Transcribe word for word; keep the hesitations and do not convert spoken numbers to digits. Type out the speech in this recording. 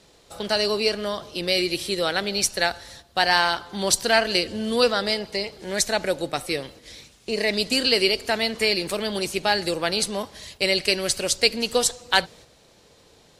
Junta de Gobierno y me he dirigido a la ministra para mostrarle nuevamente nuestra preocupación y remitirle directamente el informe municipal de urbanismo en el que nuestros técnicos